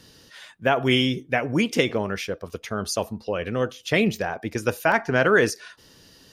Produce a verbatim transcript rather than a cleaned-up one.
that we that we take ownership of the term self-employed in order to change that. Because the fact of the matter is,